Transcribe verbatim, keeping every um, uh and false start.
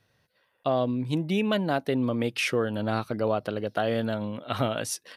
Um, hindi man natin ma-make sure na nakakagawa talaga tayo ng, ah, s